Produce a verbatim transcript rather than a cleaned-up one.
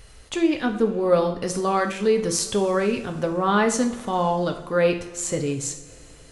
The history of the world is largely the story of the rise and fall of great cities.